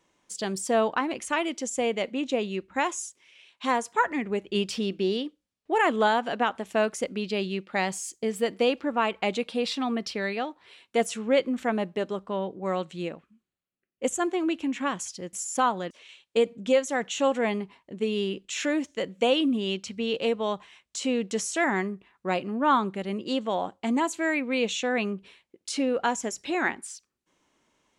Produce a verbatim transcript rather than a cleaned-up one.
system. So I'm excited to say that B J U Press has partnered with E T B. What I love about the folks at B J U Press is that they provide educational material that's written from a biblical worldview. It's something we can trust. It's solid. It gives our children the truth that they need to be able to discern right and wrong, good and evil. And that's very reassuring to us as parents.